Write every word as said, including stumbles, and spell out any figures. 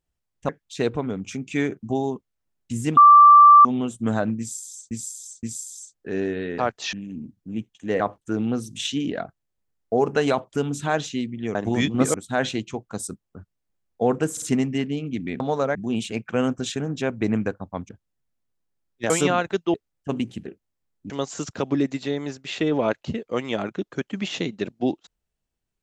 Tam şey yapamıyorum. Çünkü bu bizim mühendislikle yaptığımız bir şey ya. Orada yaptığımız her şeyi biliyorum. Yani bu büyük nasıl bir... her şey çok kasıtlı. Orada senin dediğin gibi tam olarak bu iş ekrana taşınınca benim de kafam çok. Ön yargı do- tabii ki de. Kabul edeceğimiz bir şey var ki ön yargı kötü bir şeydir. Bu